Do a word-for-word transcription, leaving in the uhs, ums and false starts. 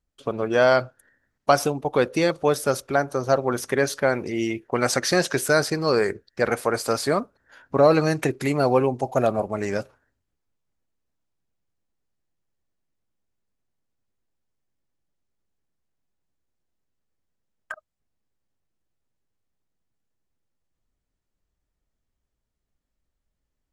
Cuando ya pase un poco de tiempo, estas plantas, árboles crezcan y con las acciones que están haciendo de, de reforestación, probablemente el clima vuelva un poco a la normalidad.